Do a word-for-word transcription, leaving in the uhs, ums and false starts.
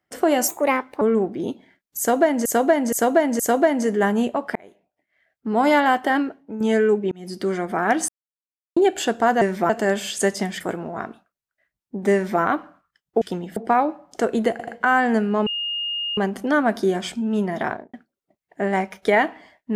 twoja skóra polubi, co będzie, co będzie, co będzie, co będzie dla niej ok. Moja latem nie lubi mieć dużo warstw i nie przepada dwa też za ciężkimi formułami. Dwa. Upał to idealny moment na makijaż mineralny. Lekkie,